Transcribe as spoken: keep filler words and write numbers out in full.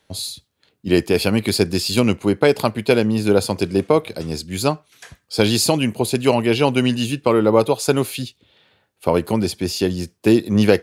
Il a été affirmé que cette décision ne pouvait pas être imputée à la ministre de la Santé de l'époque, Agnès Buzyn, s'agissant d'une procédure engagée en deux mille dix-huit par le laboratoire Sanofi, fabricant des spécialités Nivaquine.